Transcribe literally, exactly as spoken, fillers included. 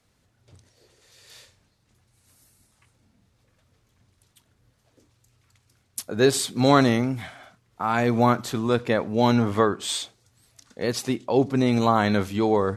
This morning, I want to look at one verse. It's the opening line of your